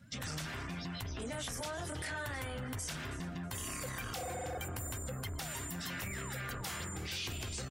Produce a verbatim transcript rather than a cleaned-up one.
You know she's one of a kind.